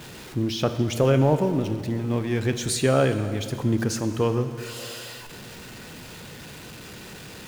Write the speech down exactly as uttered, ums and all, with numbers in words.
Tínhamos, já tínhamos telemóvel, mas não, tinha, não havia redes sociais, não havia esta comunicação toda.